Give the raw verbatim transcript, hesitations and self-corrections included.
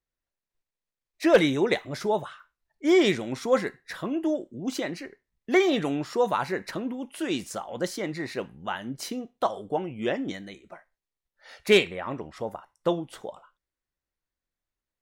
这里有两个说法，一种说是成都无县制，另一种说法是成都最早的县制是晚清道光元年那一辈。这两种说法都错了。